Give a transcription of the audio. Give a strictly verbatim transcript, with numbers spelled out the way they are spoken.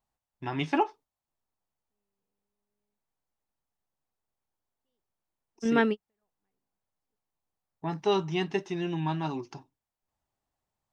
¿Mamífero? Un Sí. mami. ¿Cuántos dientes tiene un humano adulto?